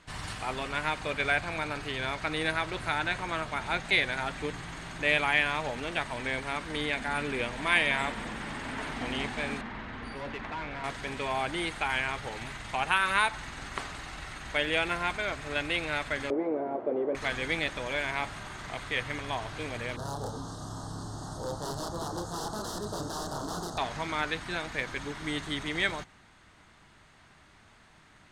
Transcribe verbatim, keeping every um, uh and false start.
ตามรถนะครับตัวเดย์ไลท์ทำงานทันทีนะครับคันนี้นะครับลูกค้าได้เข้ามาทำการอัปเกรดนะครับชุดเดย์ไลท์นะครับผมเนื่องจากของเดิมครับมีอาการเหลืองไหม้ครับตรงนี้เป็นตัวติดตั้งนะครับเป็นตัวดีไซน์นะครับผมขอทางครับไฟเลี้ยวนะครับไม่แบบแลนดิ้งครับไฟเลี้ยววิ่งนะครับตัวนี้เป็นไฟเลี้ยววิ่งในตัวด้วยนะครับอัปเกรดให้มันหล่อขึ้นกว่าเดิมนะครับผมโอเคครับลูกค้าท่านไหนที่สนใจสามารถติดต่อเข้ามาได้ที่ทางเพจ Facebook บี ที Premium